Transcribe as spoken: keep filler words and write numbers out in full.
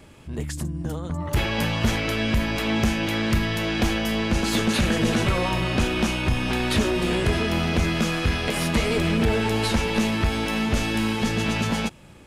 next to none. So turn it on, turn it in, and stay alert.